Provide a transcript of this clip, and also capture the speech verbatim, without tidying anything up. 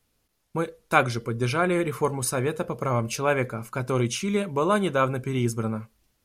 Мы также поддержали реформу Совета по правам человека, в который Чили была недавно переизбрана.